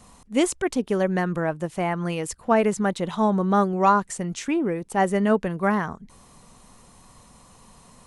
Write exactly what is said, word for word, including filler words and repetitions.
This particular member of the family is quite as much at home among rocks and tree roots as in open ground.